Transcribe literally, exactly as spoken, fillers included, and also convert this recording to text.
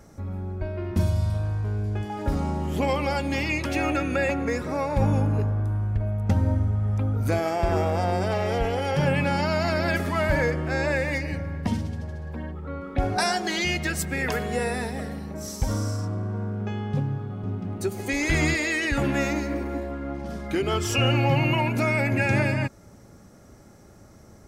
Lord, I need you to make me whole. Thine I pray. I need your spirit, yes, to feel me. Can I sing one more time, yeah?